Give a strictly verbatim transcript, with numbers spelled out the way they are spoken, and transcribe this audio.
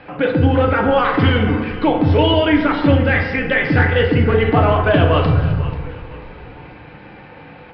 Abertura da boate, com sonorização desce, desce agressiva de Parauapebas.